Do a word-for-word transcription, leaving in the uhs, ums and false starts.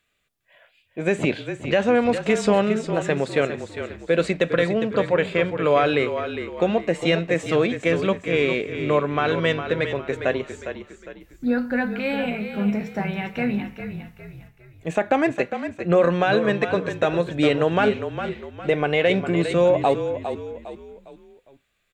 Es decir, ya sabemos qué son las emociones, pero si te pregunto, por ejemplo, Ale, ¿cómo te sientes hoy? ¿Qué es lo que normalmente me contestarías? Yo creo que contestaría que bien. Exactamente. Normalmente contestamos bien o mal, de manera incluso auto